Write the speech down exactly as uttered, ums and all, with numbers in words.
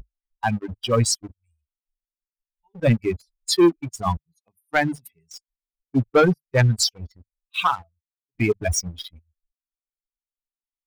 and rejoice with me. Paul then gives two examples of friends of his who both demonstrated how to be a blessing machine.